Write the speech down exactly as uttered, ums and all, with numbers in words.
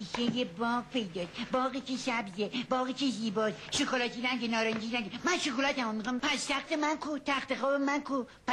یه باغ پیدا، باغی که سبزه، باغی که زیباست، شکلاتی رنگ، نارنجی رنگ. من شکلاتمو میخوام. پس تخت من کو، تخت خواب من کو.